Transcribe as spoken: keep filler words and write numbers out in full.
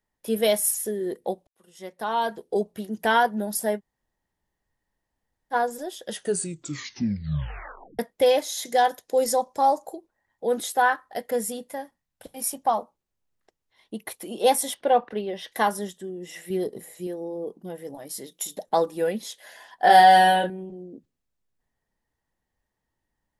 tivesse ou projetado ou pintado, não sei, casas, as casitas, até chegar depois ao palco onde está a casita principal. E que essas próprias casas dos vil, vil, não é vilões, dos aldeões, um,